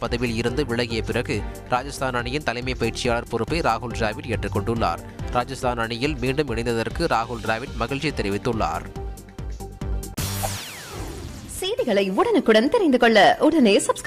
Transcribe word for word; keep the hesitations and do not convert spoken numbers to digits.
பதவியில் இருந்து விலகிய பிறகு ராஜஸ்தான் அணியின் தலைமை பயிற்சியாளர் பொறுப்பை ராகுல் டிராவிட் ஏற்றுக்கொண்டுள்ளார். ராஜஸ்தான் அணியில் மீண்டும் இணைந்ததற்கு ராகுல் டிராவிட் மகிழ்ச்சி தெரிவித்துள்ளார். செய்திகளை உடனுக்குடன் தெரிந்து கொள்ள உடனே சப்ஸ்கிரைப்